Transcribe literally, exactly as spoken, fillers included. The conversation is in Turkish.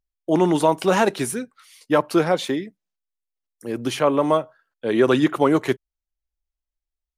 onun uzantılı herkesi yaptığı her şeyi e, dışarılama e, ya da yıkma, yok etme